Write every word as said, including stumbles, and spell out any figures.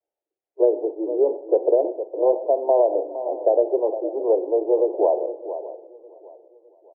Les decisions que pren no estan malament, encara que no siguin les més adequades.